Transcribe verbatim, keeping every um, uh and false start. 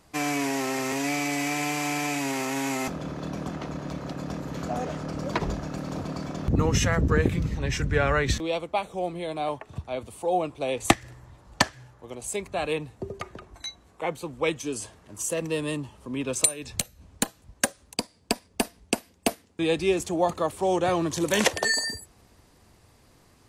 No sharp braking and I should be all right. We have it back home here now. I have the throw in place. We're gonna sink that in, grab some wedges and send them in from either side. The idea is to work our throw down until eventually